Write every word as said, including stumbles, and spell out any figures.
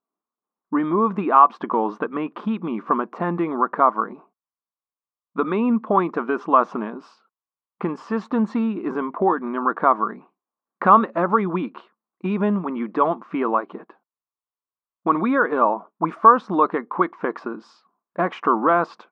Remove the obstacles that may keep me from attending recovery. The main point of this lesson is, consistency is important in recovery. Come every week, even when you don't feel like it. When we are ill, we first look at quick fixes, extra rest,